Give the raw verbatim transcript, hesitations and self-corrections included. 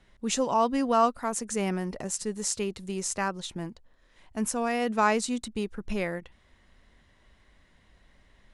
We shall all be well cross-examined as to the state of the establishment, and so I advise you to be prepared.